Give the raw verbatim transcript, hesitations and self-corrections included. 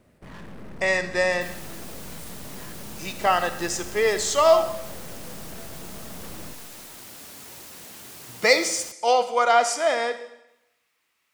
And then he kind of disappears. So, based off what I said,